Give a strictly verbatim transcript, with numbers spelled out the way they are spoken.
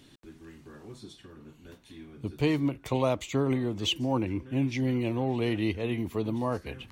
What's this tournament meant to you? The pavement collapsed earlier this morning, injuring an old lady heading for the market.